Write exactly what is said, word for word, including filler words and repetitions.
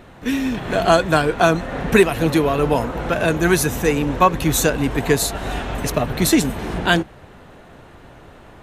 Uh, no, um, pretty much I can do what I want, but um, there is a theme. Barbecue certainly, because it's barbecue season. And